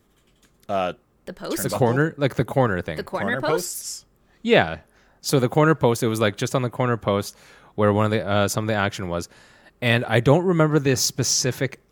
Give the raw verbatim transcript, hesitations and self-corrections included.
Uh, the post? The corner? Like the corner thing. The corner, corner posts? posts? Yeah. So the corner post, it was like just on the corner post where one of the uh, some of the action was. And I don't remember this specific